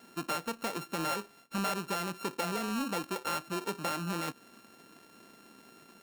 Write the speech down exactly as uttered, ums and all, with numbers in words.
कि ताकत का इस्तेमाल हमारी जानिब से पहला नहीं बल्कि आखिरी इक़दाम होना